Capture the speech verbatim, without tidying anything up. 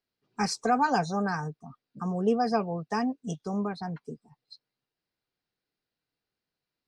Es troba a la zona alta, amb olives al voltant i tombes antigues.